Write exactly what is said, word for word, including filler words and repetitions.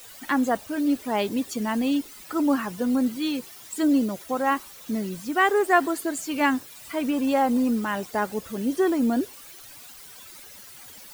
आनजादफोरनिफ्राय मिथिनानै गोमोहाबदोंमोन दि जोंनि नखरा नैजिबा रोजा बोसोर सिगां साइबेरियानि माल्टा गथ'नि जोलैमोन।